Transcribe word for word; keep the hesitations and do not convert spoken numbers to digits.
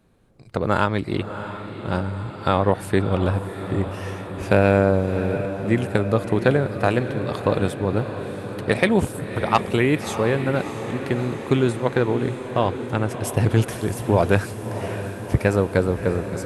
طب انا اعمل ايه؟ آه، اروح فين ولا هبقى ايه؟ فدي اللي كانت ضغط، وتالي اتعلمت من اخطاء الاسبوع ده. الحلو في عقليتي شويه ان انا يمكن كل اسبوع كده بقول ايه، اه انا استهبلت في الاسبوع ده في كذا وكذا وكذا وكذا.